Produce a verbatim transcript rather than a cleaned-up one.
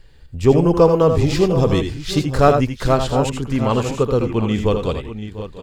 যৌন কামনা ভীষণভাবে শিক্ষা, দীক্ষা, সংস্কৃতি, মানসিকতার উপর নির্ভর করে।